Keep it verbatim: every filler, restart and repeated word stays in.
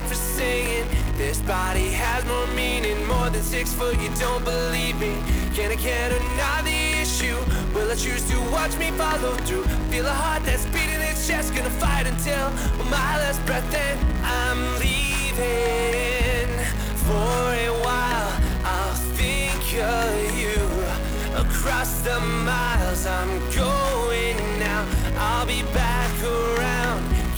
for saying this body has more meaning. More than six foot, you don't believe me. Can I can't deny the issue? Will I choose to watch me follow through? Feel a heart that's beating its chest, gonna fight until my last breath. And I'm leaving for a while. I'll think of you across the miles. I'm going now, I'll be back around.